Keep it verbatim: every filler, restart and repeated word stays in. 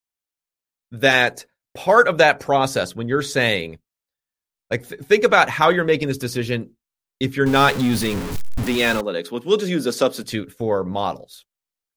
that part of that process, when you're saying, like, th- think about how you're making this decision if you're not using the analytics. We'll, we'll just use a substitute for models.